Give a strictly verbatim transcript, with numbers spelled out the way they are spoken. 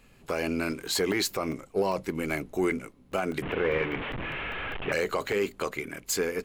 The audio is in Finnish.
ennen se listan laatiminen kuin bänditreeni ja eka keikkakin. Että se,